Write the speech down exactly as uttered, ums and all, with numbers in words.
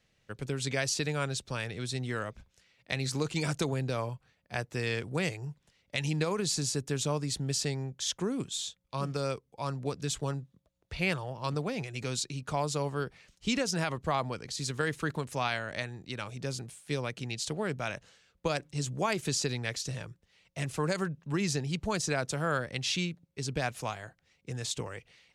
But there was a guy sitting on his plane. It was in Europe. And he's looking out the window at the wing. And he notices that there's all these missing screws on the on what this one panel on the wing. And he goes, he calls over. He doesn't have a problem with it because he's a very frequent flyer. And, you know, he doesn't feel like he needs to worry about it. But his wife is sitting next to him. And for whatever reason, he points it out to her. And she is a bad flyer in this story.